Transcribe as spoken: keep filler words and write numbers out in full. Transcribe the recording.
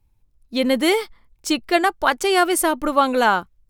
என்னது, சிக்கன பச்சையாவே சாப்பிடுவாங்களா?